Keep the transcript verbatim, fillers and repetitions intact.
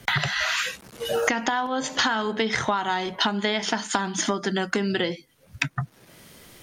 Gadawodd pawb eu chwarae pan ddeallasant fod yno Gymry.